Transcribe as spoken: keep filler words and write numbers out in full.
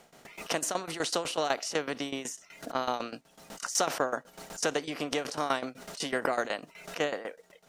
can some of your social activities um, suffer so that you can give time to your garden?